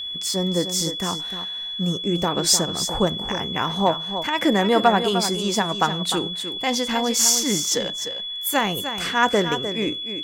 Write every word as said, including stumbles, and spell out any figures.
真的知道你遇到了什么困难，然后他可能没有办法给你实际上的帮助，但是他会试着在他的领域